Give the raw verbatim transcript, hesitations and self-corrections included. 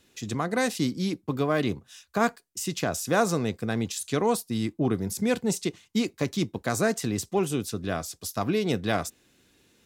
демографии и поговорим, как сейчас связаны экономический рост и уровень смертности и какие показатели используются для сопоставления, для